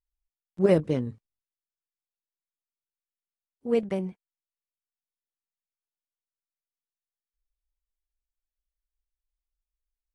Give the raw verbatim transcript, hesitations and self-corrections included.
Widbin. Widbin.